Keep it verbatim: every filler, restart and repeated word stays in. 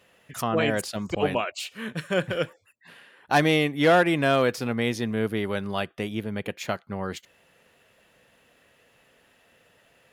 Con Air at some so point. Much. I mean, you already know it's an amazing movie when like they even make a Chuck Norris